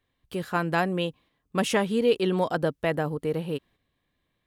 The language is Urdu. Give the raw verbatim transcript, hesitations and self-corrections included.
کہ خاندان میں مشاہیر علم و ادب پیدا ہوتے رہے ۔